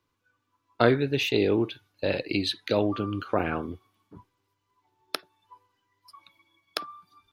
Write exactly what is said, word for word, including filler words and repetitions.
Over the shield there is golden crown.